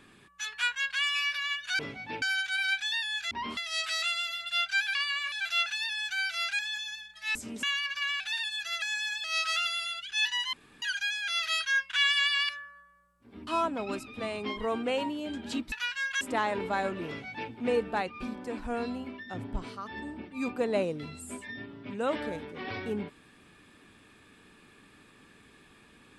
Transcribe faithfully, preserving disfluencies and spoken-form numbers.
Hana was playing Romanian Gypsy-style violin, made by Peter Herney of Pahaku Ukuleles, located in